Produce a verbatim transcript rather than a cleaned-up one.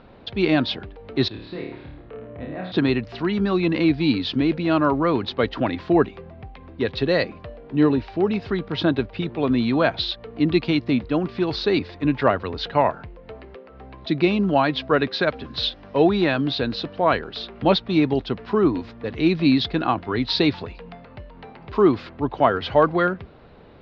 must be answered. Is it safe? An estimated three million A Vs may be on our roads by twenty forty. Yet today, nearly forty-three percent of people in the U S indicate they don't feel safe in a driverless car. To gain widespread acceptance, O E Ms and suppliers must be able to prove that A Vs can operate safely. Proof requires hardware,